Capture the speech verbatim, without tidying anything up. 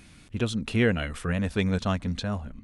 He doesn't care now for anything that I can tell him.